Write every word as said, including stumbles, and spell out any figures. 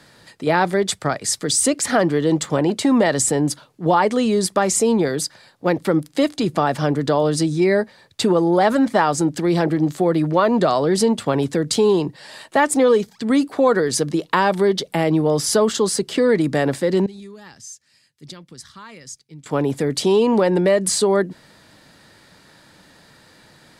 The average price for six hundred twenty-two medicines widely used by seniors went from five thousand five hundred dollars a year to eleven thousand three hundred forty-one dollars in twenty thirteen. That's nearly three-quarters of the average annual Social Security benefit in the U S. The jump was highest in twenty thirteen when the meds soared